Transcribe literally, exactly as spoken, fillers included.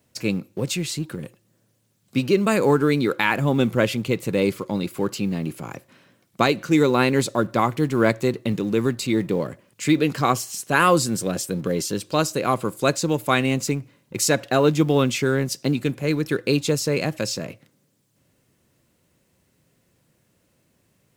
asking, what's your secret? Begin by ordering your at-home impression kit today for only fourteen ninety-five. Bite Clear aligners are doctor-directed and delivered to your door. Treatment costs thousands less than braces, plus they offer flexible financing, accept eligible insurance, and you can pay with your H S A F S A.